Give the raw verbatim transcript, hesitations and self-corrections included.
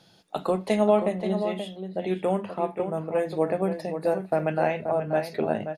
A good thing about English is that you don't have to memorize whatever things are feminine or masculine.